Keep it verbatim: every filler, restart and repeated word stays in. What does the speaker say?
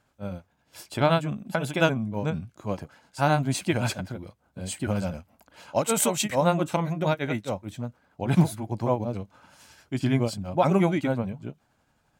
예. 제가 하나 좀 살면서 깨달은 거는 그거 같아요. 사람들이 쉽게 변하지 않더라고요. 예, 쉽게 변하지 않아요. 어쩔 수 없이 변한 것처럼 행동할 때가 있죠. 그렇지만 원래 모습으로 곧 돌아오곤 하죠. 그게 진리인 것 같습니다. 뭐 안 그런 경우도 있긴 하지만요. 그죠?